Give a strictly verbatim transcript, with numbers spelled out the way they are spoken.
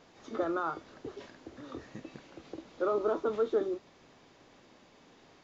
Cana. Rog, vreau să văd și eu